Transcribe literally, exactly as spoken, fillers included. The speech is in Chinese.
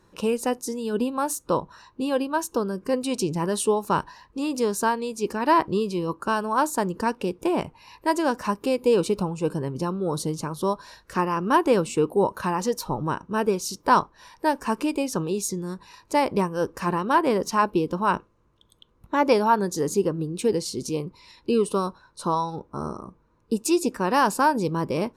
警察によりますと、によりますと呢，根据警察的说法，二十三日から二十四日の朝にかけて，那这个かけて有些同学可能比较陌生，想说からまで有学过，から是从嘛，まで是到，那かけて什么意思呢？在两个からまで的差别的话，まで的話呢，指的是一个明确的时间，例如说从呃一時から三時まで